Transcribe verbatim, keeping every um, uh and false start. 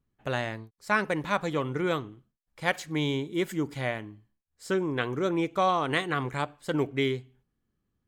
แปลงสร้างเป็นภาพยนตร์เรื่อง Catch Me If You Can ซึ่งหนังเรื่องนี้ก็แนะนำครับสนุกดี